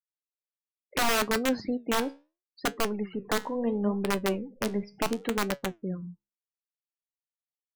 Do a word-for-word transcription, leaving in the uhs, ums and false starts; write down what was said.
En algunos sitios se publicitó con el nombre de "El espíritu de la pasión".